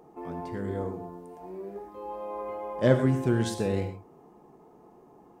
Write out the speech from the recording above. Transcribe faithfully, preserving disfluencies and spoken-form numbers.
Ontario, every Thursday